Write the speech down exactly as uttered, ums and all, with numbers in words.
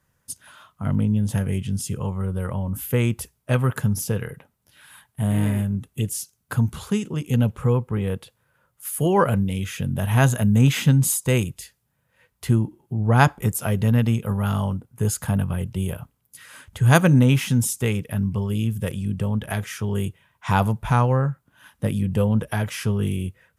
Armenians have agency over their own fate ever considered. And it's completely inappropriate for a nation that has a nation state to wrap its identity around this kind of idea. To have a nation state and believe that you don't actually have a power, that you don't actually